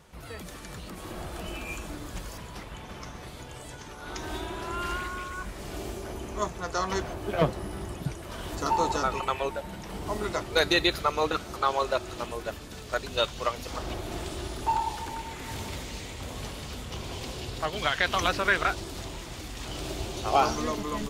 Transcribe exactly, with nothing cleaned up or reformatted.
Oh, nggak tahu nih. Jatuh, jatuh. Kena meledak. Oh, meledak. Enggak, dia dia kena meledak, kena meledak, kena meledak. Tadi nggak kurang cepat nih. Aku nggak ketok lasernya, Pak. Belum, belum, belum.